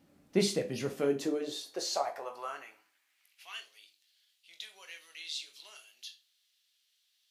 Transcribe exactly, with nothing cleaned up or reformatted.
This step is referred to as the cycle of learning. Finally, you do whatever it is you've learned,